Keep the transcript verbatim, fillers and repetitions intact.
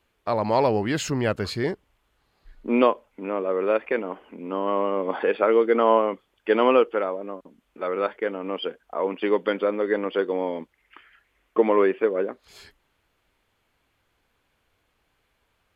A la Mola, ho havies somiat així? No, no, la verdad es que no. No, es algo que no, que no me lo esperaba, no. La verdad es que no, no sé. Aún sigo pensando que no sé cómo, cómo lo hice, vaya.